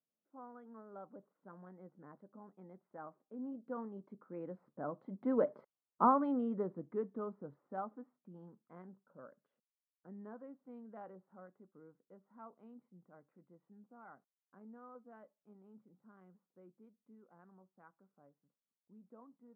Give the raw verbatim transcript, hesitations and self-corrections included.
Falling in love with someone is magical in itself, and you don't need to create a spell to do it. All you need is a good dose of self-esteem and courage. Another thing that is hard to prove is how ancient our traditions are. I know that in ancient times they did do animal sacrifices. We don't do